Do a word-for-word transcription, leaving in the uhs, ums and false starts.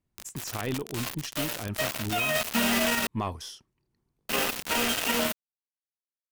Die Zeile unten steht einfach nur Maus.